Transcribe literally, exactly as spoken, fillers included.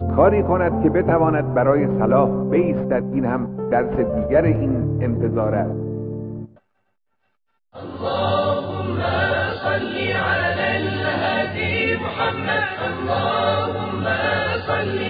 کاری کند که بتواند برای صلاح بایستد. این هم درس دیگر این انتظار است. اللهم صل علی الهادی محمد. اللهم صل